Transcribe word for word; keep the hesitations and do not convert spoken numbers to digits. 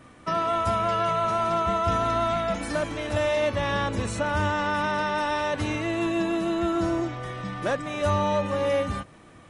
Let me lay down beside you. Let me always